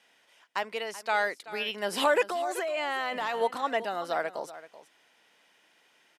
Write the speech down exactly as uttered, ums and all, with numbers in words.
I'm going to start reading those articles, and I will comment on those articles.